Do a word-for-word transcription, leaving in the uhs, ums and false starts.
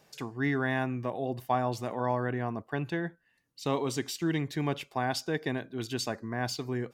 reran the old files that were already on the printer. So it was extruding too much plastic, and it was just like massively